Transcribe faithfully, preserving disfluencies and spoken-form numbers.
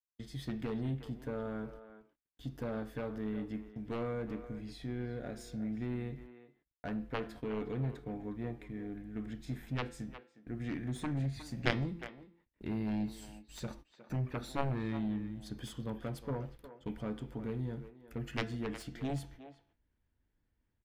L'objectif c'est de gagner, quitte à, quitte à faire des, des coups bas, des coups vicieux, à simuler, à ne pas être honnête, quoi. On voit bien que l'objectif final, c'est le seul objectif c'est de gagner. Et certaines personnes, euh, ça peut se trouver dans plein de sports, hein. Ils sont prêts à tout pour gagner, hein. Comme tu l'as dit, il y a le cyclisme,